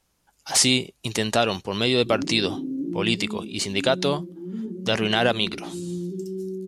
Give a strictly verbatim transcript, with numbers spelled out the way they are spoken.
Así, intentaron por medio de partidos políticos y sindicatos de arruinar a Micro.